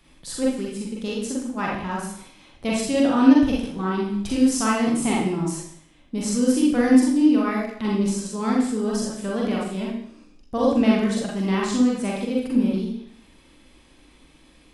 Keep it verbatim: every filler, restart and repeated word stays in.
swiftly to the gates of the White House, there stood on the picket line two silent sentinels, Miss Lucy Burns of New York and Missus Lawrence Lewis of Philadelphia, both members of the National Executive Committee,